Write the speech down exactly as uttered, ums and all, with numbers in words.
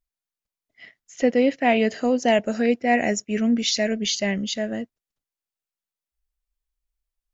صدای فریادها و ضربههای در از بیرون بیشتر و بیشتر میشود.